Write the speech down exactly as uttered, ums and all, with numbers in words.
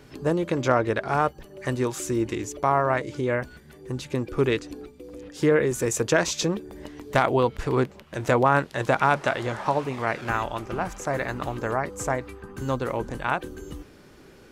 Then you can drag it up and you'll see this bar right here, and you can put it. Here is a suggestion that will put the one the app that you're holding right now on the left side, and on the right side another open app.